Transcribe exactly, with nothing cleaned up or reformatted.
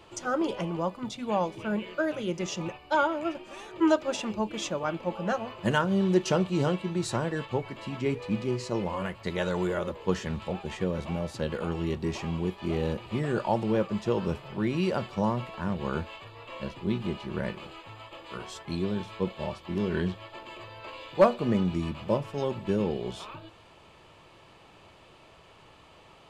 Tommy, and welcome to you all for an early edition of the Push and Polka Show. I'm Polka Mel. And I'm the chunky hunky beside her, Polka T J, T J Solonic. Together we are the Push and Polka Show, as Mel said, early edition with you here all the way up until the three o'clock hour as we get you ready for Steelers football. Steelers welcoming the Buffalo Bills